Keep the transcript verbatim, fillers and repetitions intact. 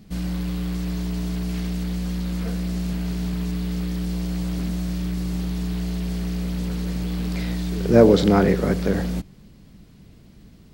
That was not it right there.